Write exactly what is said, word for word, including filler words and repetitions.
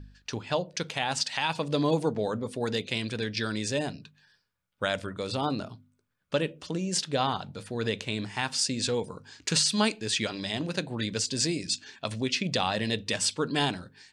to help to cast half of them overboard before they came to their journey's end. Bradford goes on, though. But it pleased God, before they came half seas over, to smite this young man with a grievous disease, of which he died in a desperate manner,